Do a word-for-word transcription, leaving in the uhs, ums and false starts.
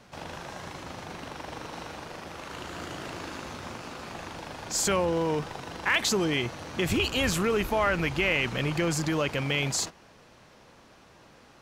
So, actually, if he is really far in the game and he goes to do like a main